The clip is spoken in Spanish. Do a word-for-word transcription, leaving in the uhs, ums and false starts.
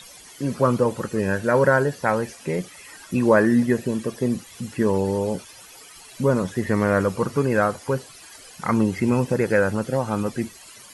En cuanto a oportunidades laborales, sabes que igual yo siento que yo, bueno, si se me da la oportunidad, pues a mí sí me gustaría quedarme trabajando tipo